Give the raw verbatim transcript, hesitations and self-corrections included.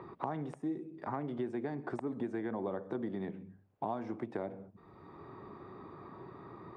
Hangisi, hangi gezegen kızıl gezegen olarak da bilinir? A. Jüpiter,